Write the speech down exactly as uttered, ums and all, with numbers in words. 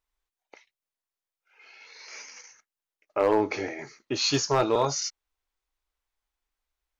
Okay, ich schieß mal los.